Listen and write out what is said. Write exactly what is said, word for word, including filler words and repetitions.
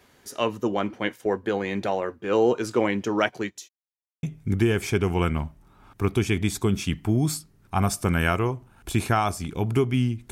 of the one point four billion dollar bill is going directly to... Kdy je vše dovoleno. Protože když skončí půst a nastane jaro, přichází období